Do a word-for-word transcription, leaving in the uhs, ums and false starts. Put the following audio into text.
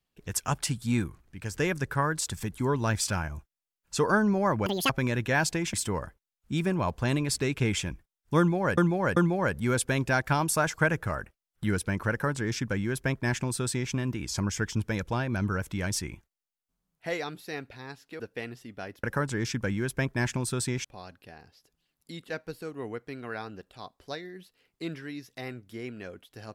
It's up to you, because they have the cards to fit your lifestyle. So earn more when shopping at a gas station store, even while planning a staycation. Learn more at, learn more at, learn more at usbank.com slash credit card. U S Bank credit cards are issued by U S Bank National Association N D. Some restrictions may apply. Member F D I C. Hey, I'm Sam Pasco. The Fantasy Bites credit cards are issued by U S Bank National Association podcast. Each episode we're whipping around the top players, injuries, and game notes to help